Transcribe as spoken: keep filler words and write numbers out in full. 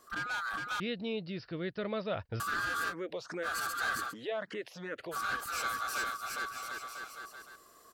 Передние дисковые тормоза. Выпускная. Яркий цвет кузова.